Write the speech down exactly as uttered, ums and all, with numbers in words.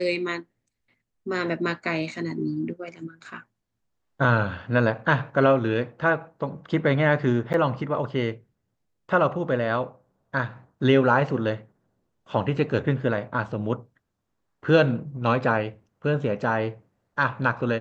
เลยมามาแบบมาไกลขนาดนี้ด้วยแล้วมั้งค่ะอ่านั่นแหละอ่ะก็เราเหลือถ้าต้องคิดไปง่ายก็คือให้ลองคิดว่าโอเคถ้าเราพูดไปแล้วอ่ะเลวร้ายสุดเลยของที่จะเกิดขึ้นคืออะไรอ่ะสมมุติเพื่อนน้อยใจเพื่อนเสียใจอ่ะหนักสุดเลย